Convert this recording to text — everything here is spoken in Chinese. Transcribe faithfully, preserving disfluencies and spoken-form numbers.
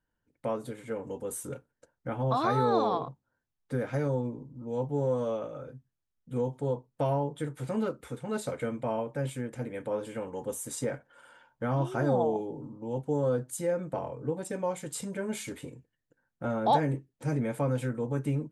包的就是这种萝卜丝，然后还有，哦，对，还有萝卜萝卜包，就是普通的普通的小蒸包，但是它里面包的是这种萝卜丝馅，然后还哦，有萝卜煎包，萝卜煎包是清蒸食品，嗯、但哦，是它里面放的是萝卜丁。